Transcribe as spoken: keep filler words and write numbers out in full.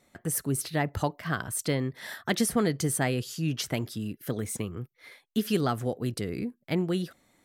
the Squiz Today podcast, and I just wanted to say a huge thank you for listening. If you love what we do, and we